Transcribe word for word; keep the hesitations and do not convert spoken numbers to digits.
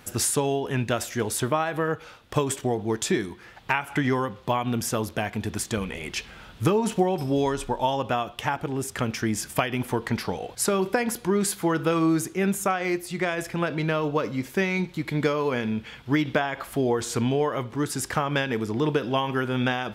the sole industrial survivor post-World War Two, after Europe bombed themselves back into the Stone Age. Those world wars were all about capitalist countries fighting for control. So thanks, Bruce, for those insights. You guys can let me know what you think. You can go and read back for some more of Bruce's comment. It was a little bit longer than that,